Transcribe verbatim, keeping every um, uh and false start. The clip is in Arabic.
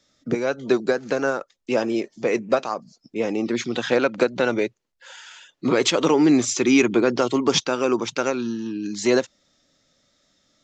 بجد بجد انا يعني بقيت بتعب. يعني انت مش متخيله، بجد انا بقيت ما بقتش اقدر اقوم من السرير، بجد على طول بشتغل وبشتغل زياده.